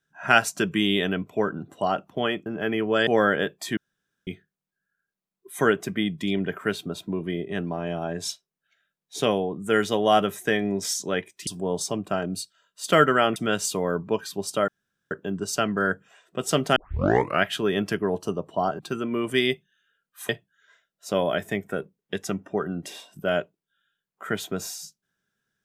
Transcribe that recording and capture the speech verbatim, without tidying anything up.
has to be an important plot point in any way for it to be, for it to be deemed a Christmas movie in my eyes. So there's a lot of things like will sometimes start around Christmas, or books will start in December, but sometimes actually integral to the plot to the movie. So I think that it's important that Christmas